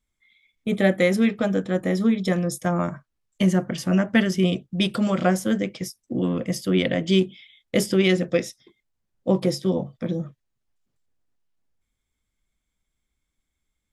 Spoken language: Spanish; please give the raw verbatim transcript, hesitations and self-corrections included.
Y traté de subir, cuando traté de subir ya no estaba esa persona, pero sí vi como rastros de que estu- estuviera allí, estuviese pues, o que estuvo, perdón.